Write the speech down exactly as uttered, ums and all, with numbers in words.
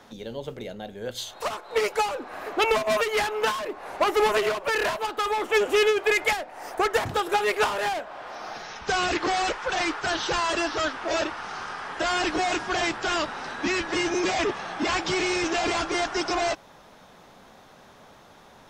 Nå så blir jeg nervøs. Takk, Mikael! Men nå må vi hjem der! Og så må vi jobbe ræva til vårt unnskyld uttrykket! For dette skal vi klare! Der går fløyta, kjære Sarpsborg! Der går fløyta! Vi vinner! Jeg griner, jeg vet ikke hva!